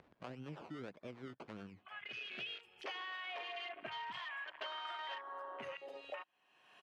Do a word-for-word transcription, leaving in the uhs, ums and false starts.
I miss you at every turn.